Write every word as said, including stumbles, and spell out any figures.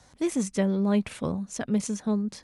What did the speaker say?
"This is delightful," said Missus Hunt.